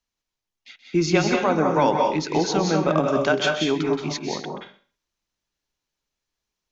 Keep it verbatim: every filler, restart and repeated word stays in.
His younger brother Rob is also a member of the Dutch field hockey squad.